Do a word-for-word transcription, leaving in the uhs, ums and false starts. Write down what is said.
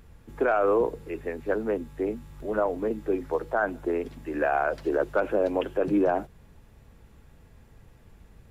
esencialmente un aumento importante de la de la tasa de mortalidad